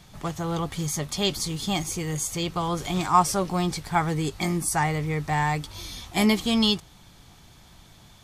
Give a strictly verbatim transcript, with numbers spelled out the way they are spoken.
with a little piece of tape so you can't see the staples, and you're also going to cover the inside of your bag. And if you need